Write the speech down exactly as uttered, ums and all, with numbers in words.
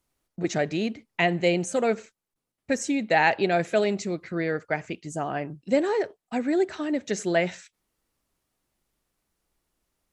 which I did, and then sort of pursued that, you know, fell into a career of graphic design. Then I, I really kind of just left